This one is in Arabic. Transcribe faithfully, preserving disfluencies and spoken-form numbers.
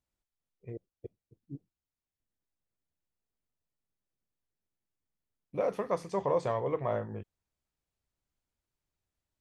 إيه، لا اتفرجت على السلسله وخلاص يعني بقول لك ما